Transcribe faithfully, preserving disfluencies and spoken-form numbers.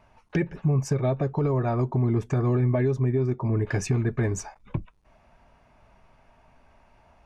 Pep Montserrat ha colaborado como ilustrador en varios medios de comunicación de prensa.